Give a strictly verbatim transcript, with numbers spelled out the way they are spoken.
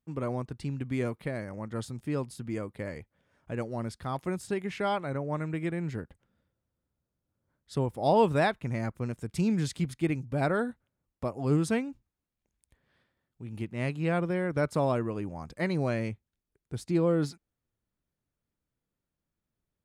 but I want the team to be okay. I want Justin Fields to be okay. I don't want his confidence to take a shot, and I don't want him to get injured. So if all of that can happen, if the team just keeps getting better but losing, we can get Nagy out of there. That's all I really want. Anyway, the Steelers